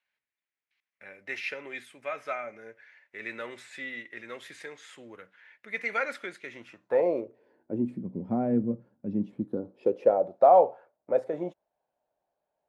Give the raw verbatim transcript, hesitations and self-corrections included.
É, deixando isso vazar, né? Ele não se, ele não se censura. Porque tem várias coisas que a gente tem, a gente fica com raiva, a gente fica chateado e tal, mas que a gente